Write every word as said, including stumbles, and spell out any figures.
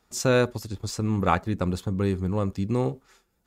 V podstatě jsme se vrátili tam, kde jsme byli v minulém týdnu.